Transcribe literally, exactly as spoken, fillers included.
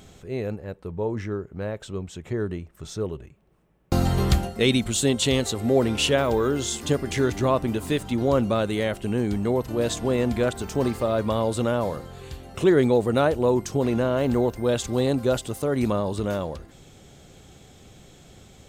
in at the Bossier Maximum Security Facility. eighty percent chance of morning showers. Temperatures dropping to fifty-one by the afternoon. Northwest wind gust to twenty-five miles an hour. Clearing overnight, low twenty-nine. Northwest wind gust to thirty miles an hour.